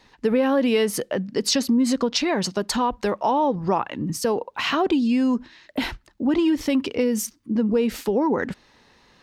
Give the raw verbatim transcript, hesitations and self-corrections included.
The reality is it's just musical chairs at the top. They're all rotten. So how do you, what do you think is the way forward?